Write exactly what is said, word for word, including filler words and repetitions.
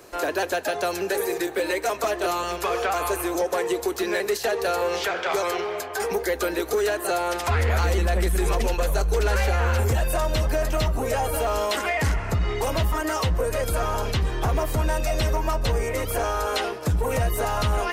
Tata tata tam ndesindipeleka mpata Asazi wabanji kuti nende shata Muketo ndi kuyata Aila kisima bomba za kulasha Kuyata muketo kuyata Wamafana upweketa Amafuna ngene kumapoilita Kuyata